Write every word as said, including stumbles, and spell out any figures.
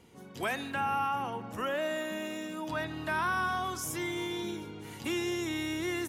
When thou pray, when thou see, He is